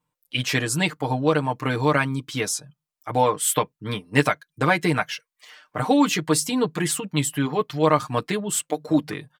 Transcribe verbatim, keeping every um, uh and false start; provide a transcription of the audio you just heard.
І через них поговоримо про його ранні п'єси. Або, стоп, ні, не так, давайте інакше. Враховуючи постійну присутність у його творах мотиву спокути,